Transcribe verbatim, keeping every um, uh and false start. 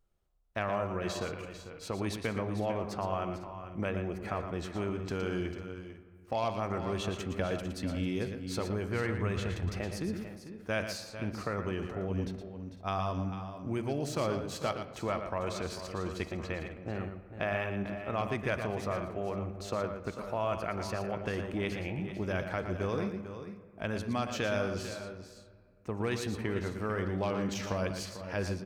our own research. So we spend a lot of time meeting with companies. We would do five hundred research engagements a year, so we're very research intensive. That's incredibly important. Um, we've also stuck to our process through thick and thin, and and I think that's also important, so the clients understand what they're getting with our capability. And as much as the recent period of very low interest rates has